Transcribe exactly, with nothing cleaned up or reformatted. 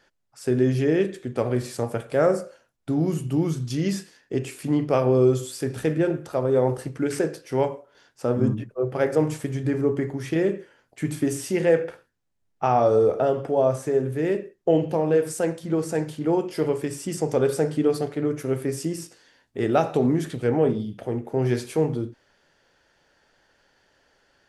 C'est léger, tu as réussi à en faire quinze, douze, douze, dix, et tu finis par... euh, c'est très bien de travailler en triple sept, tu vois. Ça veut dire, Hmm. euh, par exemple, tu fais du développé couché, tu te fais six reps à euh, un poids assez élevé, on t'enlève cinq kilos, cinq kilos, tu refais six, on t'enlève cinq kilos, cinq kilos, tu refais six, et là, ton muscle, vraiment, il prend une congestion de...